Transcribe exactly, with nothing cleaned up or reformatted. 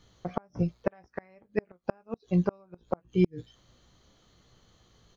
fase, tras caer derrotados en todos los partidos.